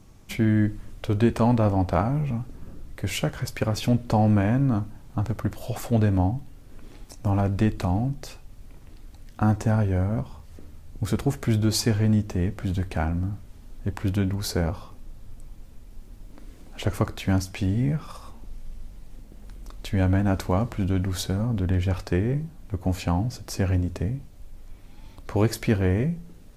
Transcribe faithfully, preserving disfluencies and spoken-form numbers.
Tu te détends davantage, que chaque respiration t'emmène un peu plus profondément dans la détente intérieure, où se trouve plus de sérénité, plus de calme et plus de douceur. À chaque fois que tu inspires, tu amènes à toi plus de douceur, de légèreté, de confiance et de sérénité. Pour expirer,